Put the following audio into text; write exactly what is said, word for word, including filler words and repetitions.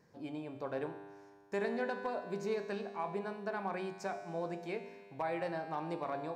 ഇനിയും തുടരും. തിരഞ്ഞെടുപ്പ് വിജയത്തിൽ അഭിനന്ദനമറിയിച്ച മോദിക്ക് ബൈഡന് നന്ദി പറഞ്ഞു.